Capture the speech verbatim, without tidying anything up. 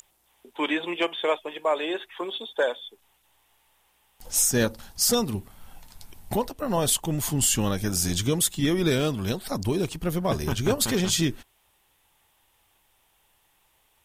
o turismo de observação de baleias, que foi um sucesso. Certo. Sandro, conta para nós como funciona, quer dizer, digamos que eu e Leandro, Leandro tá doido aqui para ver baleia, digamos que a gente